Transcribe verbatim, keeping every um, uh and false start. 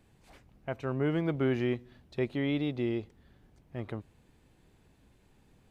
After removing the bougie, take your E D D and confirm